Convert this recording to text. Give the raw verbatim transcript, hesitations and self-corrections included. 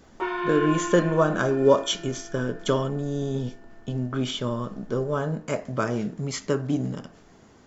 The recent one I watch is uh, Johnny English orh the one act by Mister Bean ah